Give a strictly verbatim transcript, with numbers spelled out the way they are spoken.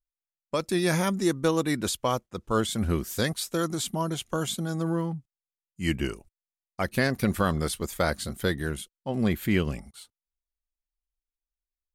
But do you have the ability to spot the person who thinks they're the smartest person in the room? You do. I can't confirm this with facts and figures, only feelings.